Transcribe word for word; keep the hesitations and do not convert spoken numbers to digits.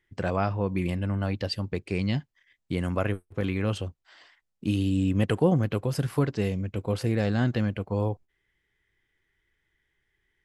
trabajo, viviendo en una habitación pequeña y en un barrio peligroso. Y me tocó, me tocó ser fuerte, me tocó seguir adelante, me tocó